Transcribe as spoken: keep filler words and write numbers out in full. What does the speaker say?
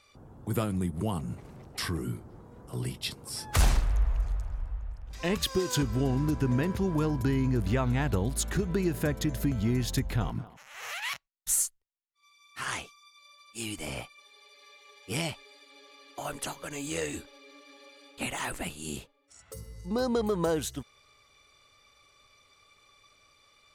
with only one true allegiance. Experts have warned that the mental well-being of young adults could be affected for years to come. Psst. Hey, you there? Yeah? I'm talking to you. Get over here. Most